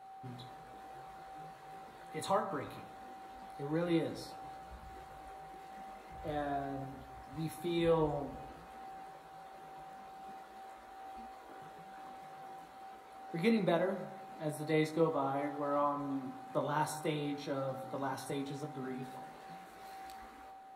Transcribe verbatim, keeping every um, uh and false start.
It's heartbreaking. It really is. And we feel we're getting better as the days go by. We're on the last stage of the last stages of grief.